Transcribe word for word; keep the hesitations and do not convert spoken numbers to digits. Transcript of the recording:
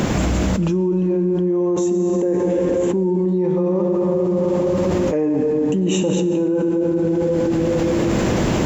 Julian Yoshitek Fumiha, and Tisha Shidel.